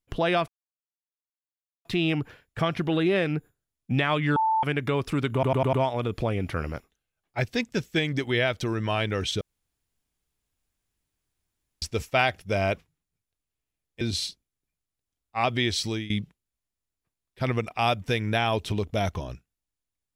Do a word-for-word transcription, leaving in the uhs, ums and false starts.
playoff team comfortably in, now you're having to go through the gauntlet of the play-in tournament. I think the thing that we have to remind ourselves is the fact that is obviously kind of an odd thing now to look back on.